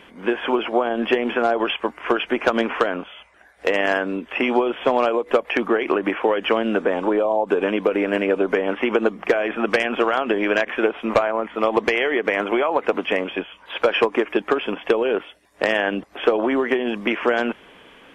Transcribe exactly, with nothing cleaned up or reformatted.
this was when James and I were first becoming friends. And he was someone I looked up to greatly before I joined the band. We all did, anybody in any other bands, even the guys in the bands around him, even Exodus and Violence and all the Bay Area bands. We all looked up to James. He's a special, gifted person, still is. And so we were getting to be friends.